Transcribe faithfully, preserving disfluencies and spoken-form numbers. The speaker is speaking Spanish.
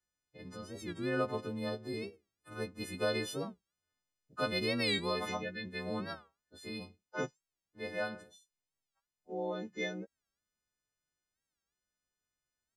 Entonces, si tuviera la oportunidad de rectificar eso, cambiaría mi voz simplemente una, así, desde antes. ¿O entiendes?